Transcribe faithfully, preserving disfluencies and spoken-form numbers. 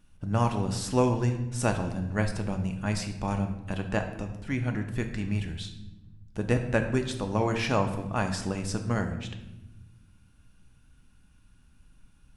The Nautilus slowly settled and rested on the icy bottom at a depth of three hundred fifty meters, the depth at which the lower shelf of ice lay submerged.